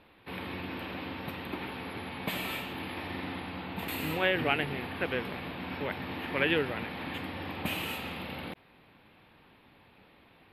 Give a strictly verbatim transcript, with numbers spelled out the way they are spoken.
我也软的很，特别软，出来出来就是软的。